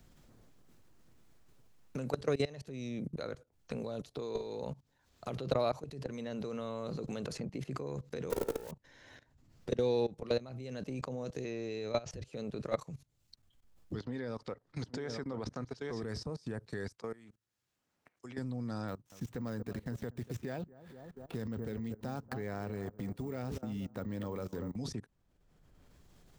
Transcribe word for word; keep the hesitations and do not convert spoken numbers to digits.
Me encuentro bien, estoy, a ver, tengo harto, harto trabajo, estoy terminando unos documentos científicos, pero, pero por lo demás bien. ¿A ti cómo te va, Sergio, en tu trabajo? Pues mire, doctor, estoy haciendo bastantes progresos ya que estoy puliendo un sistema de inteligencia artificial que me permita crear eh, pinturas y también obras de música.